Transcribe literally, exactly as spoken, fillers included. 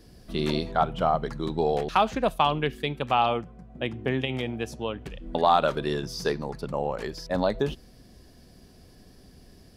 He got a job at Google. How should a founder think about like building in this world today? A lot of it is signal to noise. And like there's